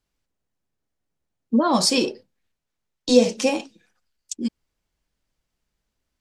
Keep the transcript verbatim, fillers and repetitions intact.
No, sí. Y es que